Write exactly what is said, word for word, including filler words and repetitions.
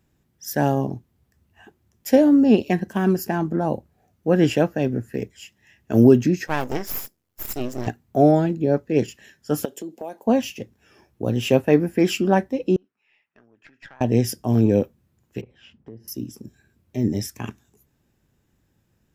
So tell me in the comments down below, what is your favorite fish? And would you try this season on your fish? So it's a two-part question. What is your favorite fish you like to eat? And would you try this on your fish this season in this kind?